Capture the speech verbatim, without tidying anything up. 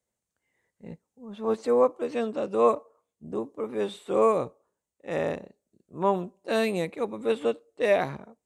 Você é o apresentador do professor é, Montanha, que é o professor Terra.